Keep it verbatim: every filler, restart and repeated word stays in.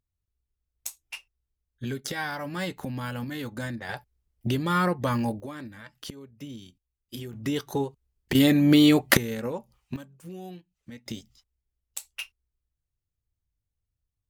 Lucaro ma i kumalo me Uganda gimaro bango gwana ki odi i odiko pien miyo kero madwong me tic.